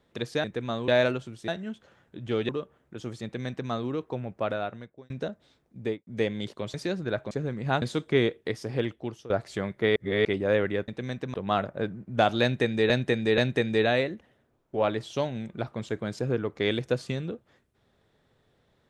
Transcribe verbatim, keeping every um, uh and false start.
trece años maduro, ya era lo suficiente años, yo ya era lo suficientemente maduro como para darme cuenta de, de mis conciencias, de las conciencias de mis actos. Pienso que ese es el curso de acción que, que, que ella debería evidentemente tomar, eh, darle a entender, a entender, a entender a él cuáles son las consecuencias de lo que él está haciendo